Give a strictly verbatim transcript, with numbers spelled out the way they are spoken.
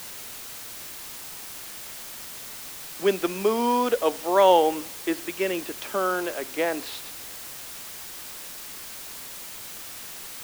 when the mood of Rome is beginning to turn against